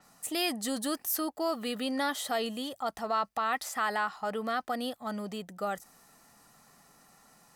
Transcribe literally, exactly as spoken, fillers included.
यसले जुजुत्सूको विभिन्न शैली अथवा पाठशालाहरूमा पनि अनुदित गर्छ।